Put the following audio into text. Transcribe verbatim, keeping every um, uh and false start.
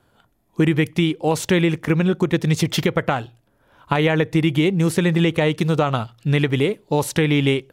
ഒരു വ്യക്തി ഓസ്ട്രേലിയയിൽ ക്രിമിനൽ കുറ്റത്തിന് ശിക്ഷിക്കപ്പെട്ടാൽ അയാളെ തിരികെ ന്യൂസിലൻഡിലേക്ക് അയക്കുന്നതാണ് നിലവിലെ ഓസ്ട്രേലിയയിലെ